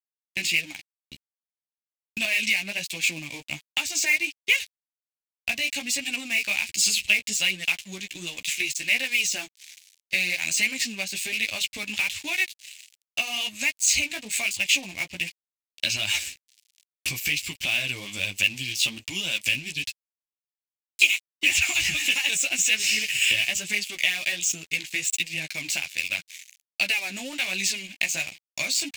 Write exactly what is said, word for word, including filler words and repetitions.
den sjette maj, når alle de andre restaurationer åbner. Og så sagde de, ja. Og det kom vi simpelthen ud med i går aften, så spredte det sig egentlig ret hurtigt ud over de fleste netaviser. Øh, Anders Hemmingsen var selvfølgelig også på den ret hurtigt. Og hvad tænker du, folks reaktioner var på det? Altså, på Facebook plejer det jo at være vanvittigt, som et bud er vanvittigt. Ja, jeg tror, det var altså selvfølgelig. Ja. Altså, Facebook er jo altid en fest i de her kommentarfelter. Og der var nogen, der var ligesom, altså, også som